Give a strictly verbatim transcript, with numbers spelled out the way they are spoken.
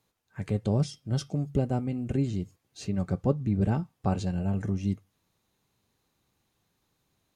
Aquest os no és completament rígid, sinó que pot vibrar per generar el rugit.